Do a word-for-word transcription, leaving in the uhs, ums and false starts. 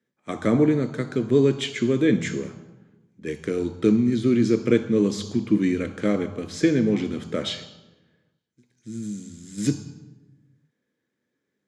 А камо ли на кака вълъч чуваденчува, дека от тъмни зори запретнала скутове и ръкаве, па все не може да вташе. З